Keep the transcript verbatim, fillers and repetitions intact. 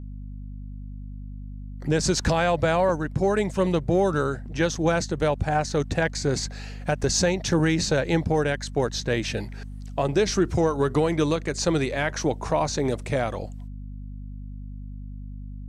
This is Kyle Bauer reporting from the border just west of El Paso, Texas, at the Saint Teresa Import-Export Station. On this report, we're going to look at some of the actual crossing of cattle.